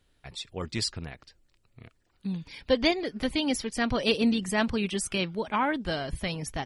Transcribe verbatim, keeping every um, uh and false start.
or disconnect. Yeah. Mm. But then the thing is, for example, in the example you just gave, what are the things that